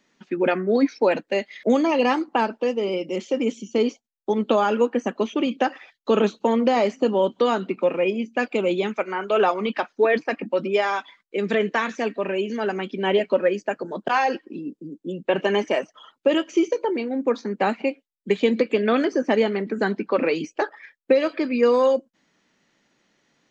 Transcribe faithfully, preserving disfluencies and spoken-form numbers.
figura muy fuerte. Una gran parte de, de ese dieciséis punto algo que sacó Zurita corresponde a este voto anticorreísta que veía en Fernando la única fuerza que podía enfrentarse al correísmo, a la maquinaria correísta como tal, y, y, y pertenece a eso. Pero existe también un porcentaje de gente que no necesariamente es anticorreísta, pero que vio